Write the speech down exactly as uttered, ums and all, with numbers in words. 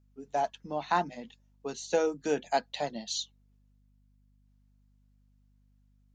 that Mohammed was so good at tennis.